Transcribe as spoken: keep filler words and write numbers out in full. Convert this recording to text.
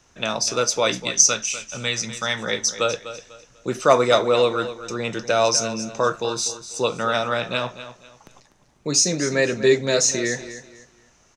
now, so that's why you get such amazing frame rates, but we've probably got well over three hundred thousand particles floating around right now. We seem to have made a big mess here.